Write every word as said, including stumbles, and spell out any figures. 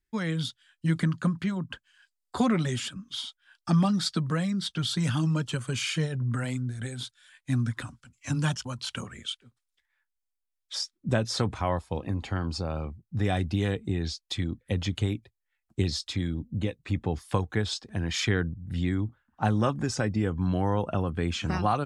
ways you can compute correlations amongst the brains to see how much of a shared brain there is in the company. And that's what stories do. That's so powerful in terms of the idea is to educate, is to get people focused and a shared view. I love this idea of moral elevation. Yeah. A lot of